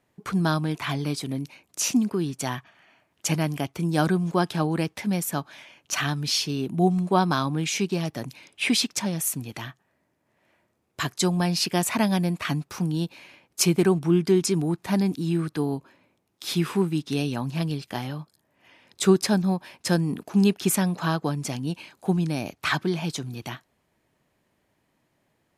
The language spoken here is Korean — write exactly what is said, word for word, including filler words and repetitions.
아픈 마음을 달래주는 친구이자 재난 같은 여름과 겨울의 틈에서 잠시 몸과 마음을 쉬게 하던 휴식처였습니다. 박종만 씨가 사랑하는 단풍이 제대로 물들지 못하는 이유도 기후위기의 영향일까요? 조천호 전 국립기상과학원장이 고민에 답을 해줍니다.